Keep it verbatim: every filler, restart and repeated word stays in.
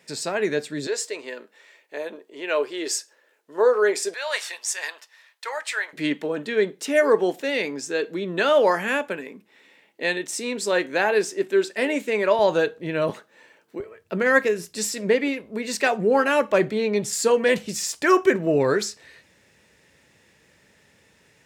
society that's resisting him. And, you know, he's murdering civilians and torturing people and doing terrible things that we know are happening. And it seems like that is, if there's anything at all that, you know, America is just, maybe we just got worn out by being in so many stupid wars.